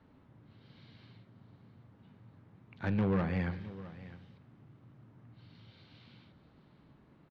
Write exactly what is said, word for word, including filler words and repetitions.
I know where I am.